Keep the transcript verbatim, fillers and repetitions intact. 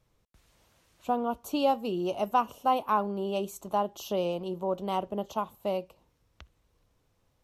Rhyngot ti a fi efallai awn ni eistedd ar y trên i fod yn erbyn y traffig.